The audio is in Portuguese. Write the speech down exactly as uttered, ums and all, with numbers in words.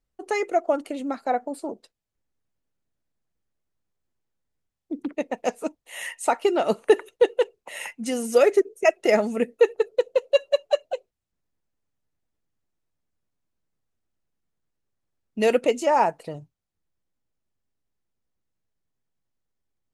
Tá aí pra quando que eles marcaram a consulta? Só que não. dezoito de setembro. Neuropediatra.